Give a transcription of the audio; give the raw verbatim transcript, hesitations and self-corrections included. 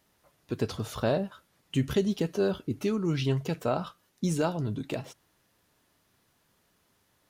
Peut-être frère du prédicateur et théologien cathare Izarn de Castres.